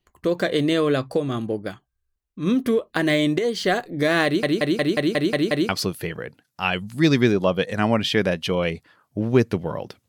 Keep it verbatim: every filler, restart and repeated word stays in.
kutoka eneo la Koma Mboga. Mtu anaendesha gari. Absolute favorite. I really, really love it, and I want to share that joy with the world.